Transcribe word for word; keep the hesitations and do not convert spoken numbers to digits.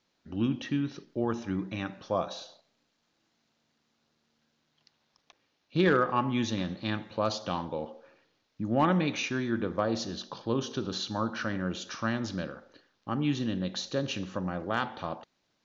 Bluetooth or through Ant Plus. Here I'm using an Ant Plus dongle. You want to make sure your device is close to the Smart Trainer's transmitter. I'm using an extension from my laptop.